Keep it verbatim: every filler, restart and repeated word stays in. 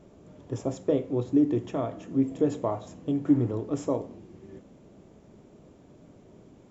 the suspect was later charged with trespass and criminal assault